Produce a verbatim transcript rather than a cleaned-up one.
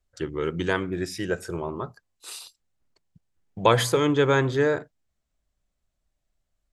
gibi böyle bilen birisiyle tırmanmak. Başta önce bence